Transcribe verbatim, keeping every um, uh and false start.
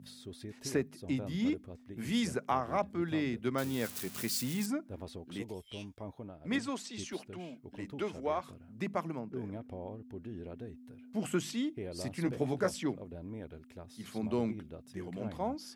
Cet édit vise à rappeler de manière très précise les droits, mais aussi surtout les devoirs des parlementaires. Pour ceci, c'est une provocation. Ils font donc des remontrances